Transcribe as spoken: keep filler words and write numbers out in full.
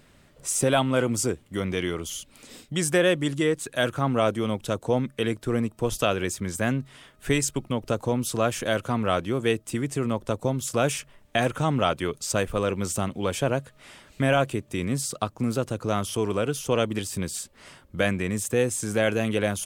selamlarımızı gönderiyoruz. Bizlere bilgi et erkam radyo nokta com elektronik posta adresimizden, facebook nokta com slash erkamradyo ve twitter nokta com slash erkamradyo sayfalarımızdan ulaşarak merak ettiğiniz, aklınıza takılan soruları sorabilirsiniz. Bendeniz de sizlerden gelen